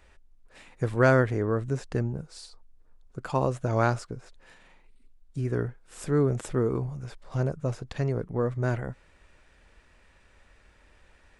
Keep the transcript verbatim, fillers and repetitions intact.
If rarity were of this dimness, the cause thou askest, either through and through this planet thus attenuate were of matter,